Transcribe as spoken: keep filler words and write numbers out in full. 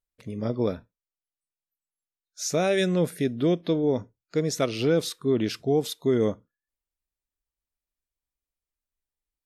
не могла. Савину, Федотову, Комиссаржевскую, Лешковскую.